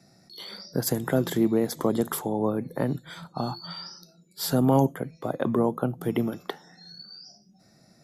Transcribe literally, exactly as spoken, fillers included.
The central three bays project forward and are surmounted by a broken pediment.